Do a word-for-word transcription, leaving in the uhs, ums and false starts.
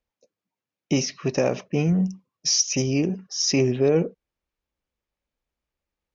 It could have been steel, silver.